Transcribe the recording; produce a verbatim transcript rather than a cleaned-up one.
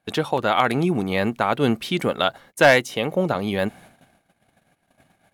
之后的二零一五年，达顿批准了在前工党议员